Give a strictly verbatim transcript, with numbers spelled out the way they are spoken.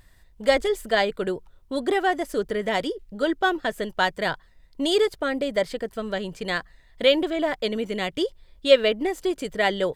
Ghazals గాయకుడు, ఉగ్రవాద సూత్రధారి గుల్ఫామ్ హసన్ పాత్ర నీరజ్ పాండే దర్శకత్వం వహించిన రెండువేల ఎనిమిది నాటి ఎ వెడ్నెస్డే చిత్రాల్లో.